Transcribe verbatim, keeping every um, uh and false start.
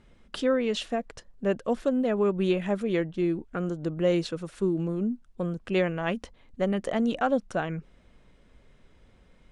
Curious fact that often there will be a heavier dew under the blaze of a full moon on a clear night than at any other time.